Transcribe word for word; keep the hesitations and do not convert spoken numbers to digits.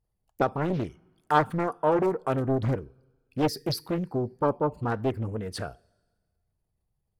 तपाईले आफ्ना अर्डर अनुरोधहरू यस स्क्रिनको पपअपमा देख्नुहुनेछ।